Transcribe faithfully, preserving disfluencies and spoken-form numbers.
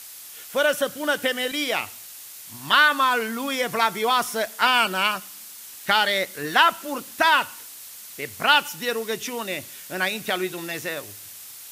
fără să pună temelia. Mama lui evlavioasă, Ana, care l-a purtat pe braț de rugăciune înaintea lui Dumnezeu.